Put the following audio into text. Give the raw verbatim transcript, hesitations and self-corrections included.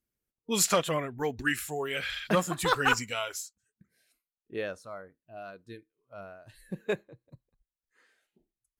We'll just touch on it real brief for you. Nothing too crazy, guys. Yeah, sorry. Uh, didn't. Uh...